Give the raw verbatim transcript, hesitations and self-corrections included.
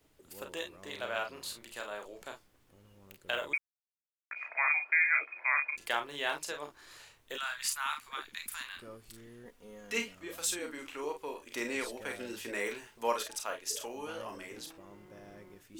For den del af verden, som vi kalder Europa, er der ud de gamle jerntæpper, eller er vi snart på vej væk fra hinanden? Det vi forsøger at blive klogere på i denne Europa-akademiet finale, hvor der skal trækkes tråde og males